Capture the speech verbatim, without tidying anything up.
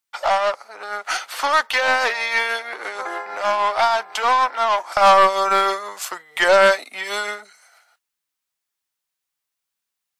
how to forget you. No, I don't know how to forget you.